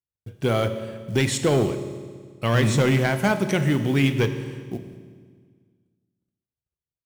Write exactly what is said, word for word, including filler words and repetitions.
uh, they stole it. All right, mm-hmm. So you have half the country who believe that